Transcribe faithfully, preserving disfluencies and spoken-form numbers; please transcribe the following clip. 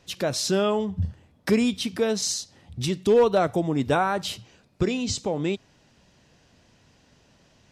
criticação, críticas de toda a comunidade, principalmente